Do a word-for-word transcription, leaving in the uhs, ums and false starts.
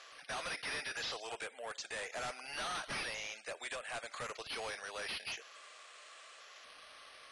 Now, I'm going to get into this a little bit more today, and I'm not saying that we don't have incredible joy in relationship.